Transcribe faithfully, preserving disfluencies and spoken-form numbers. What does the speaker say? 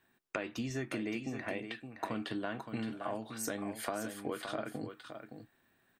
Bei dieser Gelegenheit konnte Langton auch seinen Fall vortragen.